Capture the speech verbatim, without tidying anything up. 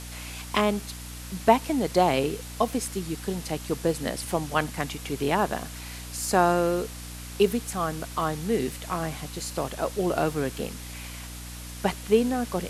And back in the day, obviously you couldn't take your business from one country to the other. So every time I moved, I had to start all over again. But then I got